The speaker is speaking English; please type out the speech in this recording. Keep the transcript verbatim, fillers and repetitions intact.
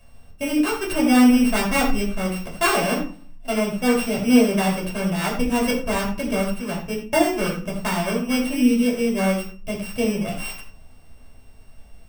In the African nineties, I thought you approached the fire, an unfortunate news as it turned out because it brought the ghost directly over the fire, which immediately was extinguished.